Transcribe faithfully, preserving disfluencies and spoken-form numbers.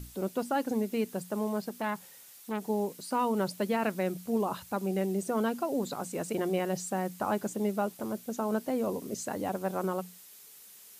Tuossa aikaisemmin viittasi, että muun muassa tämä niin kuin saunasta järveen pulahtaminen, niin se on aika uusi asia siinä mielessä, että aikaisemmin välttämättä saunat ei ollut missään järven rannalla.